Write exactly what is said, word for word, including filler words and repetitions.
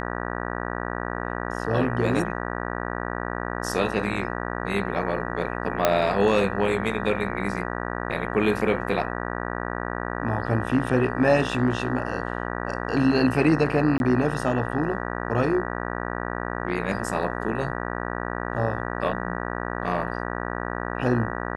سؤال جميل. البلد. سؤال غريب. ايه بيلعبوا على امبارح؟ طب ما هو هو يومين الدوري الانجليزي، يعني كل الفرق بتلعب. ما هو كان في فريق ماشي، مش ما... ال- الفريق ده كان بينافس على بطولة قريب. بينافس على بطولة. اه. اه. اه. حلو.